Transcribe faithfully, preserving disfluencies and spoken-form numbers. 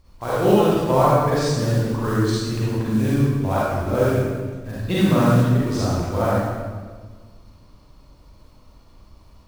I ordered five best men of the crews into a canoe lightly loaded, and in a moment it was underway.